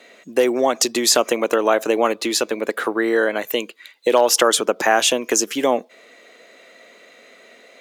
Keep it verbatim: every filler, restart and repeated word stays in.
they want to do something with their life, or they want to do something with a career. And I think it all starts with a passion, because if you don't